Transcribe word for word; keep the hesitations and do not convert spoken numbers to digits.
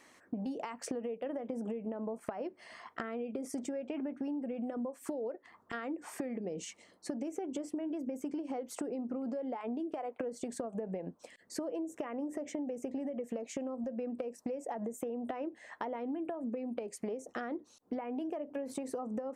deaccelerator, that is grid number five, and it is situated between grid number four and filled mesh. So this adjustment is basically helps to improve the landing characteristics of the beam. So in scanning section, basically the deflection of the beam takes place, at the same time alignment of beam takes place, and landing characteristics of the